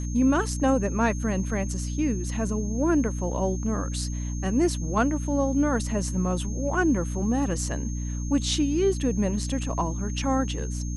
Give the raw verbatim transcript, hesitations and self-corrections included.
You must know that my friend Frances Hughes has a wonderful old nurse, and this wonderful old nurse has the most wonderful medicine, which she used to administer to all her charges.